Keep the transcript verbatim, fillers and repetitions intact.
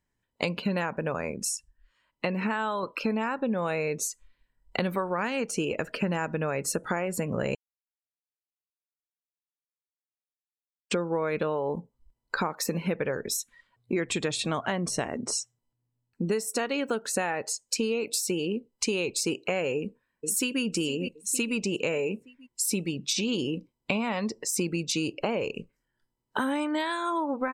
and cannabinoids, and how cannabinoids and a variety of cannabinoids, surprisingly, steroidal COX inhibitors, your traditional N SAIDs. This study looks at T H C, T H C A, C B D, C B D A, C B G, and C B G A. I know, right?